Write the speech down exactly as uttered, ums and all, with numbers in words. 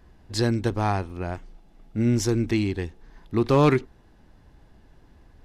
Gente parla, non sentire, lo torchio